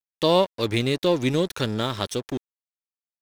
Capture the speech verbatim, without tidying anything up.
तो अभिनेतो विनोद खन्ना हाचो पूत.